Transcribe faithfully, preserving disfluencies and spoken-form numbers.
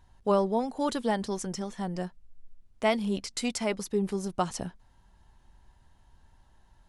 Boil one quart of lentils until tender. Then heat two tablespoonfuls of butter.